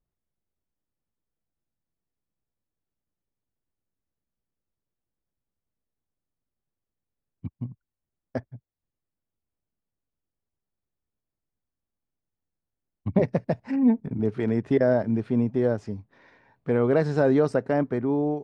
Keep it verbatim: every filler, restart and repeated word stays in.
Ujú. En definitiva, en definitiva, sí. Pero gracias a Dios acá en Perú